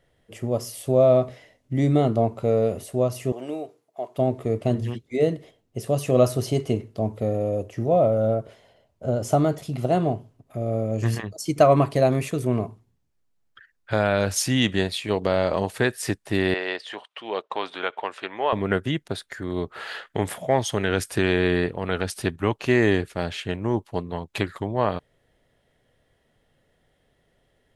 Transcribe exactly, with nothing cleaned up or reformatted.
Tu vois, soit l'humain, donc euh, soit sur nous en tant que Mhm. qu'individuel, et soit sur la société. Donc, euh, tu vois, euh, euh, ça m'intrigue vraiment. Euh, je ne sais Mhm. pas si tu as remarqué la même chose ou non. Euh, si, bien sûr. Bah, en fait, c'était surtout à cause de la confinement, à mon avis, parce que en France, on est resté, on est resté bloqué, enfin, chez nous pendant quelques mois.